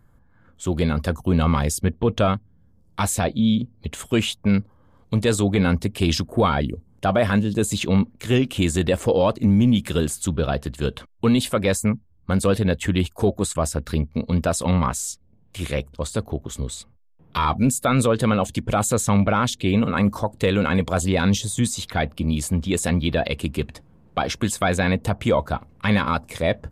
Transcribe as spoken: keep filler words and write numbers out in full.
sogenannter grüner Mais mit Butter, Acai mit Früchten und der sogenannte Queijo Coalho. Dabei handelt es sich um Grillkäse, der vor Ort in Minigrills zubereitet wird. Und nicht vergessen, man sollte natürlich Kokoswasser trinken und das en masse, direkt aus der Kokosnuss. Abends dann sollte man auf die Praça São Brás gehen und einen Cocktail und eine brasilianische Süßigkeit genießen, die es an jeder Ecke gibt. Beispielsweise eine Tapioca, eine Art Crepe,